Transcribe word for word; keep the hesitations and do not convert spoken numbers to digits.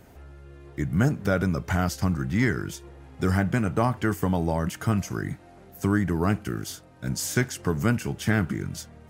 It meant that in the past hundred years, there had been a doctor from a large country, three directors, and six provincial champions